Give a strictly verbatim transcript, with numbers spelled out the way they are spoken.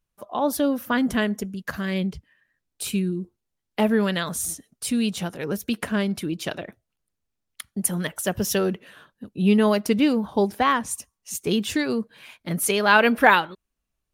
Also, find time to be kind to everyone else, to each other. Let's be kind to each other. Until next episode, you know what to do. Hold fast, stay true, and say loud and proud.